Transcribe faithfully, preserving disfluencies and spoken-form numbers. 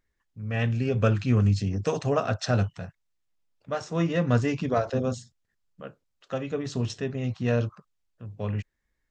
Mainly या बल्की होनी चाहिए तो थोड़ा अच्छा लगता है। बस वही है, मजे की बात है बस। बट कभी कभी सोचते भी हैं कि यार पॉल्यूशन